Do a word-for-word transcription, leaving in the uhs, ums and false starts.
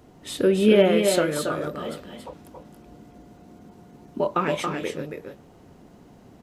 So yeah, so, yeah sorry, sorry about that, guys. Well, I should be good.